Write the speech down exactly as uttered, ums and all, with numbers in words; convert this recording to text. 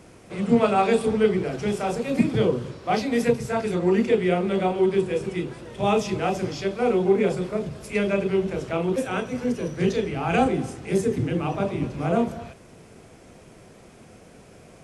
იდუმან აღესრულებინა ჩვენ სასაკეთილდღეო, მაშინ ესეთი სახის როლიკები არ უნდა გამოვიდეს და ესეთი თვალში ნაცრი შექმნა, როგორი ასე ვთქვათ, წიანდადებებითაც გამოდის. ანტიქრისტეს ბეჭედი არ არის ესეთი მე მაპატიეთ, მაგრამ